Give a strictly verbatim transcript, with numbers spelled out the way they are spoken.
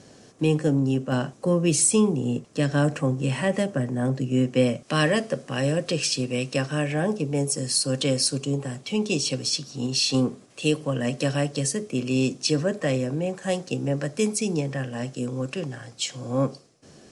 Mingam Covid Singni, Yaga Tongi Hadaba Nang the Yube, Barat the Biotic Shibe, Yaga Rangi Mensa Soja Sudunda, Tungi Shabashikin Shin. Tiko like Yaga Gasadili, Jivataya Menkanki, member Tenzin Yanda like in Woduna Chun.